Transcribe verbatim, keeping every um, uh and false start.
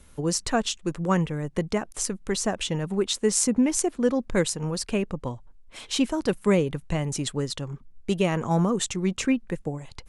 was touched with wonder at the depths of perception of which this submissive little person was capable. She felt afraid of Pansy's wisdom, began almost to retreat before it.